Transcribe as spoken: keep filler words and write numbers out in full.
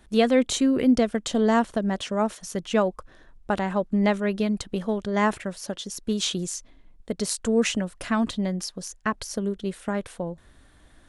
The other two endeavoured to laugh the matter off as a joke, but I hope never again to behold laughter of such a species. The distortion of countenance was absolutely frightful.